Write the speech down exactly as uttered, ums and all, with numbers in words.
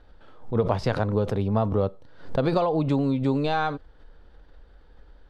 udah pasti akan gue terima bro. Tapi kalau ujung-ujungnya